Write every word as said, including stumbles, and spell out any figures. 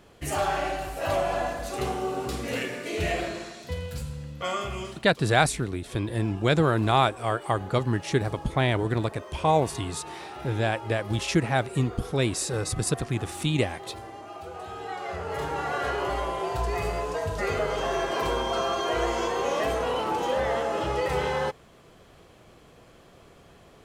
Look at disaster relief and, and whether or not our, our government should have a plan. We're going to look at policies that, that we should have in place, uh, specifically the FEED Act.